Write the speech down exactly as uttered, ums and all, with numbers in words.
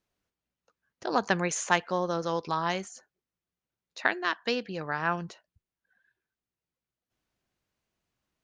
Don't let them recycle those old lies. Turn that baby around.